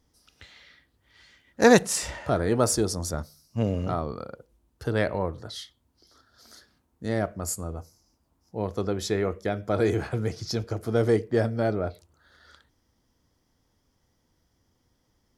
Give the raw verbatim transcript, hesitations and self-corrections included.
Evet. Parayı basıyorsun sen. Hmm. Al. Pre-order. Niye yapmasın adam? Ortada bir şey yokken parayı vermek için kapıda bekleyenler var.